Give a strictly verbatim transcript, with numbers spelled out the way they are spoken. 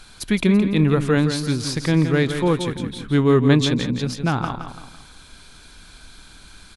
Speaking in reference to the second great fortunes we were mentioning just now.